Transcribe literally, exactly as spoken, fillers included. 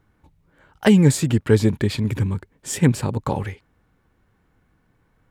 ꯑꯩ ꯉꯁꯤꯒꯤ ꯄ꯭ꯔꯖꯦꯟꯇꯦꯁꯟꯒꯤꯗꯃꯛ ꯁꯦꯝ-ꯁꯥꯕ ꯀꯥꯎꯔꯦ꯫